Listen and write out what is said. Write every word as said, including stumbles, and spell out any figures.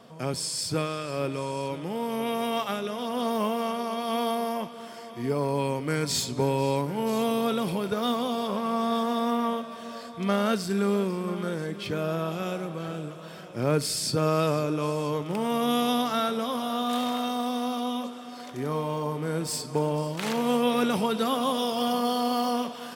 السلام علی یا مصباح الهدى مظلوم کربلا السلام علی یا مصباح الهدى